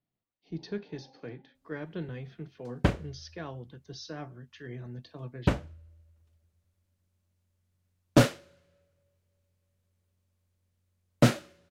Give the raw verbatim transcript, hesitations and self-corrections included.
He took his plate, grabbed a knife and fork, and scowled at the savagery on the television.